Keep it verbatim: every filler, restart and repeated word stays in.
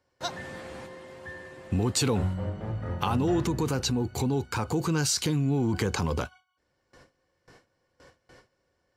もちろんあの男たちもこの過酷な試験を受けたのだ。